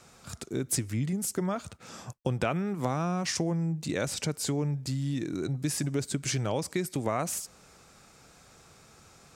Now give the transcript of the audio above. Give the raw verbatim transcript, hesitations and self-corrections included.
Zivildienst gemacht und dann war schon die erste Station, die ein bisschen über das Typische hinausgeht. Du warst